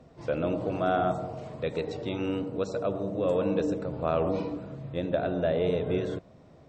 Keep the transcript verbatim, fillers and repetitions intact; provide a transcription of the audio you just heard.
sannan kuma daga cikin wasu abubuwa wanda suka faru yanda Allah ya yabe su